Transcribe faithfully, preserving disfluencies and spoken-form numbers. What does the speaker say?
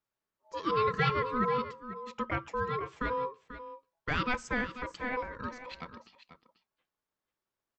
Die Innenräume wurden mit Stuckaturen von Rider-Surf-Turnen ausgestattet.